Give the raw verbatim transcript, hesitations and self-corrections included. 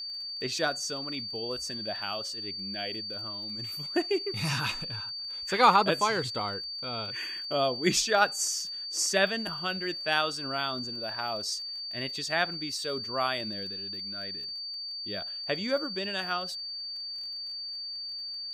They shot so many bullets into the house, it ignited the home in flames. Yeah, yeah. It's like, oh, how'd the That's, fire start? Uh, uh, we shot seven hundred thousand rounds into the house, and it just happened to be so dry in there that it ignited. Yeah. Have you ever been in a house?